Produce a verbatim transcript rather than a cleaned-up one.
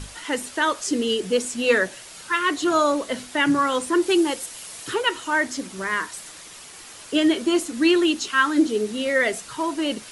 has felt to me this year fragile, ephemeral, something that's kind of hard to grasp. In this really challenging year, as COVID